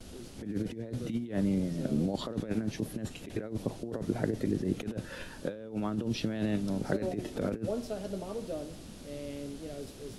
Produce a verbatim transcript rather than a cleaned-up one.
في الفيديوهات دي. يعني مؤخرا بقينا نشوف ناس كتير قوي فخوره بالحاجات اللي زي كده وما عندهمش مانع انه الحاجات دي تتعرض.